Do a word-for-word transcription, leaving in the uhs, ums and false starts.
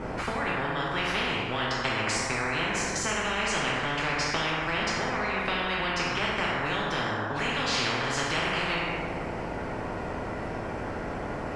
Forty-one monthly fee. Want an experienced set of eyes on the contract's fine print, or you finally want to get that will done? Legal Shield is a dedicated